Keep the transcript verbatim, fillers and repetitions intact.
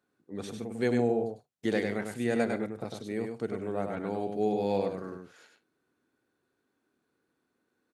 Nosotros vemos que la Guerra Fría la ganó Estados Unidos, pero no la ganó por